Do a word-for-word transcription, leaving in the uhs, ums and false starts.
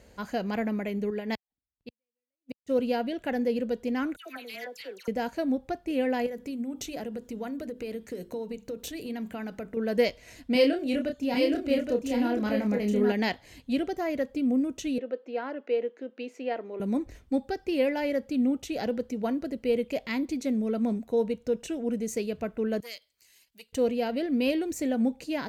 ஆக மரணமடைந்துள்ளனர். விக்டோரியாவில் கடந்த இருபத்தி நான்கு மணி நேரத்தில் புதிதாக முப்பத்தி ஏழாயிரத்தி நூற்றி அறுபத்தி ஒன்பது பேருக்கு கோவிட் தொற்று இனம் காணப்பட்டுள்ளது. மேலும் இருபத்தி ஐந்து பேர் தொற்றினால் மரணமடைந்துள்ளனர். இருபதாயிரத்தி முன்னூற்றி இருபத்தி ஆறு பேருக்கு பிசிஆர் மூலமும் முப்பத்தி ஏழாயிரத்தி நூற்றி அறுபத்தி ஒன்பது பேருக்கு ஆன்டிஜென் மூலமும் கோவிட் தொற்று உறுதி செய்யப்பட்டுள்ளது. விக்டோரியாவில் மேலும் சில முக்கிய